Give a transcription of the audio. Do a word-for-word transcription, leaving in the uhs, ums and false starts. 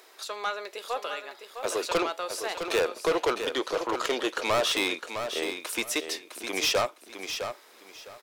עכשיו מה זה מתיחות רגע? עכשיו מה אתה עושה? קודם כל בדיוק, אנחנו לוקחים רקמה שהיא קפיצית, גמישה,